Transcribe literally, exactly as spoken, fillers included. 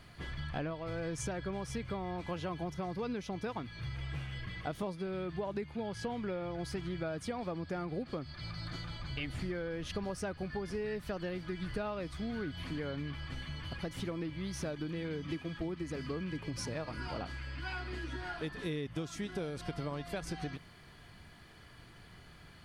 Alors euh, ça a commencé quand, quand j'ai rencontré Antoine, le chanteur. À force de boire des coups ensemble, on s'est dit bah tiens, on va monter un groupe. Et puis euh, je commençais à composer, faire des riffs de guitare et tout. Et puis euh, après de fil en aiguille, ça a donné euh, des compos, des albums, des concerts, voilà. Et, et de suite, euh, ce que tu avais envie de faire, c'était bien.